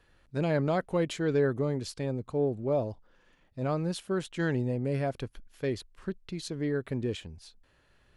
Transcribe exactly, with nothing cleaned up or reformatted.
then I am not quite sure they are going to stand the cold well, and on this first journey they may have to face pretty severe conditions.